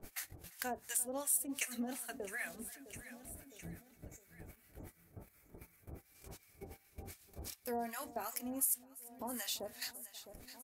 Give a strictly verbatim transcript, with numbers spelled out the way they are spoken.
God, this little sink in the middle of the room. There are no balconies on the ship.